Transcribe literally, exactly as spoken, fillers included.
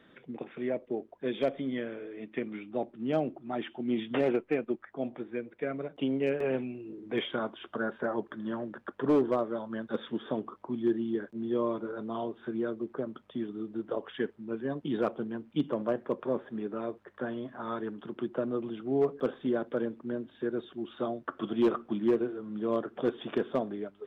que me referi há pouco. Já tinha, em termos de opinião, mais como engenheiro até do que como Presidente de Câmara, tinha hum, deixado expressa a opinião de que provavelmente a solução que colheria melhor análise seria a do campo de tiro de, de Alcochete de Navente, exatamente, e também pela proximidade que tem à área metropolitana de Lisboa, parecia aparentemente ser a solução que poderia recolher melhor classificação, digamos assim.